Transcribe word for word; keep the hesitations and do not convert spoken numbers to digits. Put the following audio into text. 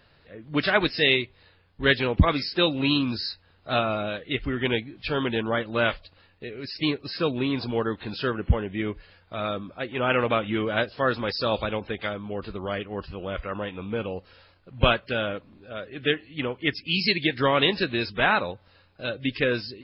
which I would say, Reginald, probably still leans, uh, if we were going to term it in right-left, it still leans more to a conservative point of view. Um, I, you know, I don't know about you. As far as myself, I don't think I'm more to the right or to the left. I'm right in the middle. But, uh, uh, there, you know, it's easy to get drawn into this battle uh, because